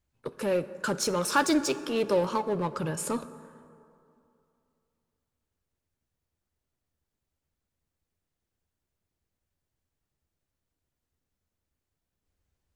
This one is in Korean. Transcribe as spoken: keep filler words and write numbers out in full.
이렇게 같이 막 사진 찍기도 하고 막 그랬어?